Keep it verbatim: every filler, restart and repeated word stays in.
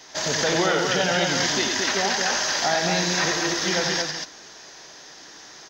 If they were generating receipts. Yeah. I mean, you know,